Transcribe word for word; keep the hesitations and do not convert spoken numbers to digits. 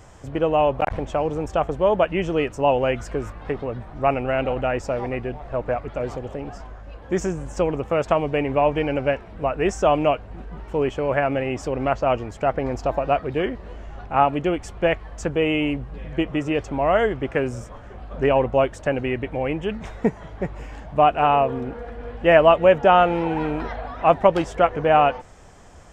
There's a bit of lower back and shoulders and stuff as well, but usually it's lower legs because people are running around all day, so we need to help out with those sort of things. This is sort of the first time I've been involved in an event like this, so I'm not fully sure how many sort of massage and strapping and stuff like that we do. Uh, we do expect to be a bit busier tomorrow because the older blokes tend to be a bit more injured. But um, yeah, like we've done, I've probably strapped about